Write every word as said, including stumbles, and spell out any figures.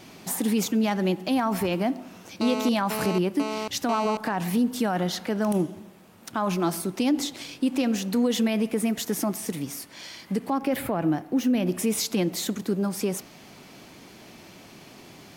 serviços, nomeadamente em Alvega e aqui em Alferrarede. Estão a alocar vinte horas cada um aos nossos utentes e temos duas médicas em prestação de serviço. De qualquer forma, os médicos existentes, sobretudo na U C S